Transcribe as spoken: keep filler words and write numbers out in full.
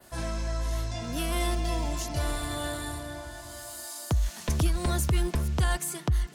Не нужна. Откинула спинку в такси,